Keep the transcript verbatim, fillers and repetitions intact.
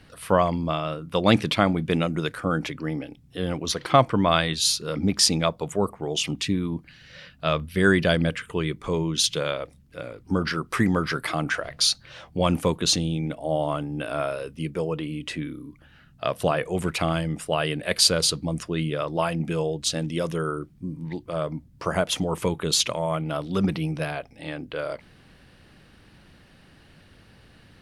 from uh, the length of time we've been under the current agreement. And it was a compromise uh, mixing up of work rules from two uh, very diametrically opposed uh, uh, merger, pre-merger contracts. One focusing on uh, the ability to uh, fly overtime, fly in excess of monthly uh, line builds, and the other um, perhaps more focused on uh, limiting that and uh,